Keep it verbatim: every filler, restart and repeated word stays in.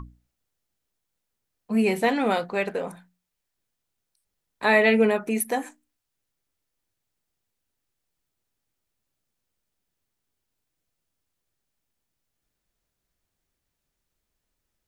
Uy, esa no me acuerdo. A ver, ¿alguna pista?